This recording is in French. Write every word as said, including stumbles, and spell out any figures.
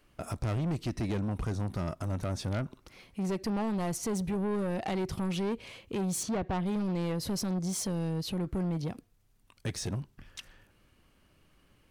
à Paris, mais qui est également présente à, à l'international. Exactement, on a seize bureaux euh, à l'étranger et ici à Paris, on est soixante-dix euh, sur le pôle média. Excellent.